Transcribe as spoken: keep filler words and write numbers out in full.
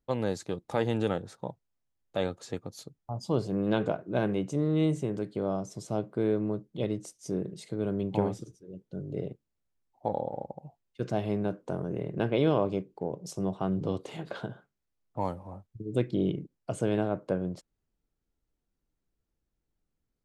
わかんないですけど、大変じゃないですか。大学生活。あ、そうですね。なんか、なんでいち、にねん生の時は、そう、サークルもやりつつ、資格の勉強もしつはつだったんで、い。はちょっと大変だったので、なんか今は結構その反動というか、あ。はいはその時遊べなかった分、